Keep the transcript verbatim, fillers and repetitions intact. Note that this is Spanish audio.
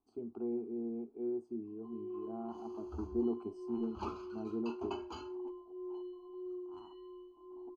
Siempre eh, he decidido mi vida a partir de lo que sirve, más de lo que